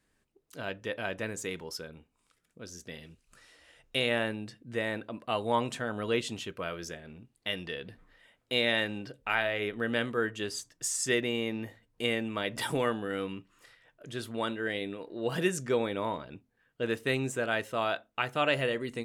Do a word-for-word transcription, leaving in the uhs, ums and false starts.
uh, De- uh, Dennis Abelson was his name. And then a, a long-term relationship I was in ended. And I remember just sitting in my dorm room, just wondering what is going on. Like the things that I thought, I thought I had everything